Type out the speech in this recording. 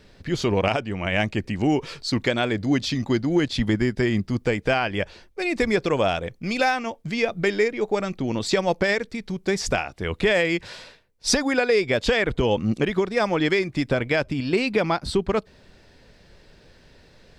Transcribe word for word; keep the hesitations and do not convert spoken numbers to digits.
Più solo radio, ma è anche tivù. Sul canale duecentocinquantadue ci vedete in tutta Italia. Venitemi a trovare. Milano, via Bellerio quarantuno. Siamo aperti tutta estate, ok? Segui la Lega, certo. Ricordiamo gli eventi targati Lega, ma soprattutto